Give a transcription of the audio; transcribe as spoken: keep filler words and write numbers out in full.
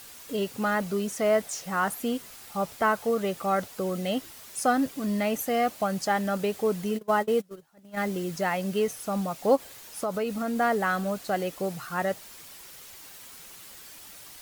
एकमा दुई सय छ्यासी हप्ताको रेकर्ड तोड्ने सन् उन्नाइस सय पन्चानब्बेको दिलवाले दुल्हनिया ले जाएंगे सम्मको सबैभन्दा लामो चलेको भारत